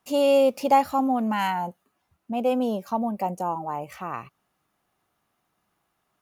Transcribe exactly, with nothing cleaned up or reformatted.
ที่ ที่ได้ข้อมูลมา ไม่ได้มีข้อมูลการจองไว้ค่ะ